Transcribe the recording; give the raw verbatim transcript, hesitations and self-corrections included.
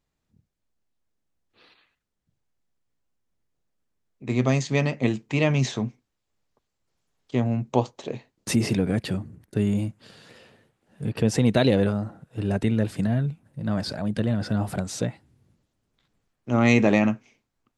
¿De qué país viene el tiramisú, que es un postre? Sí, sí, lo cacho. Estoy... Es que pensé en Italia, pero en la tilde al final, no me suena muy italiano, me suena más francés. No es italiano.